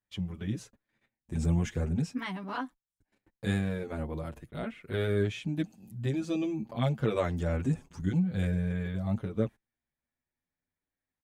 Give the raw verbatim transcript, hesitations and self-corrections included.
için buradayız. Deniz Hanım hoş geldiniz. Merhaba. Ee, merhabalar tekrar. Ee, şimdi Deniz Hanım Ankara'dan geldi bugün. Ee, Ankara'da